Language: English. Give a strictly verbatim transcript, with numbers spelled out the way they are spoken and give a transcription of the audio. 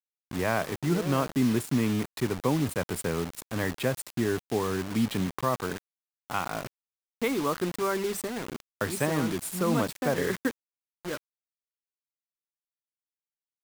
Yeah, if you have not been listening to the bonus episodes and are just here for Legion proper, uh, hey, welcome to our new sound. Our you sound is so much better. better.